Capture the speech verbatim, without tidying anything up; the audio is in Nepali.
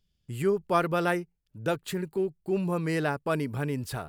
यो पर्वलाई दक्षिणको कुम्भ मेला पनि भनिन्छ।